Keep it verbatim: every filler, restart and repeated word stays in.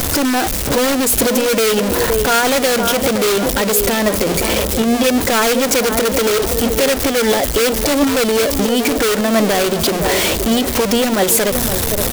ഭൂവിസ്തൃതിയുടെയും കാലദൈർഘ്യത്തിന്റെയും അടിസ്ഥാനത്തിൽ ഇന്ത്യൻ കായിക ചരിത്രത്തിലെ ഇത്തരത്തിലുള്ള ഏറ്റവും വലിയ ലീഗ് ടൂർണമെന്റായിരിക്കും ഈ പുതിയ മത്സരം.